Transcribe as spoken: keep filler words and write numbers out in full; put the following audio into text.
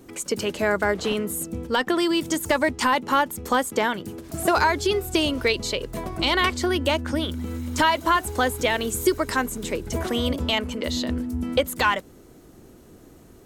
to take care of our jeans. Luckily, we've discovered Tide Pods Plus Downy, so our jeans stay in great shape and actually get clean. Tide Pods Plus Downy Super Concentrate to clean and condition. It's gotta